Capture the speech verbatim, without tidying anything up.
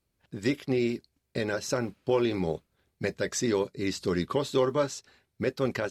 δείχνει ένα σαν πόλεμο μεταξύ ο ιστορικός Ζόρμπας με τον